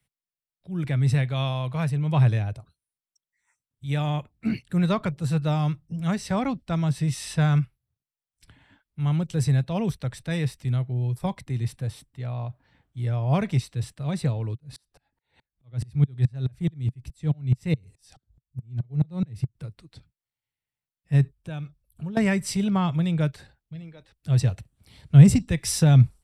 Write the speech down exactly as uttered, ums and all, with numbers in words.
kulgemisega kahe silma vahele jääda. Ja kui nüüd hakata seda asja arutama, siis ma mõtlesin, et alustaks täiesti nagu faktilistest ja, ja argistest asjaoludest, aga siis muidugi selle filmi fiktsiooni sees, nii nagu nad on esitatud. Et mulle jäid silma mõningad, mõningad asjad. No esiteks